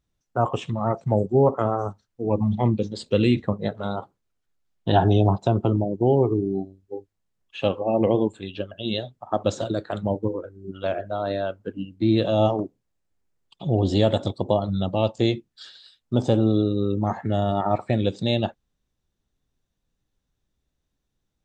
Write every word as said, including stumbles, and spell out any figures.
أتناقش معك موضوع آه، هو مهم بالنسبة لي، كوني أنا يعني مهتم في الموضوع وشغال عضو في جمعية. أحب أسألك عن موضوع العناية بالبيئة وزيادة الغطاء النباتي. مثل ما احنا عارفين الاثنين،